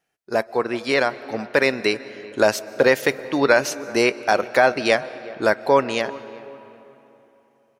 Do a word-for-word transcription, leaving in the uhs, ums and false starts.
La cordillera comprende las prefecturas de Arcadia, Laconia